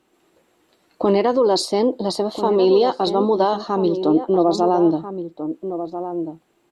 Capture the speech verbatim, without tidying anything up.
Quan era adolescent, la seva família es va mudar a Hamilton, Nova Zelanda.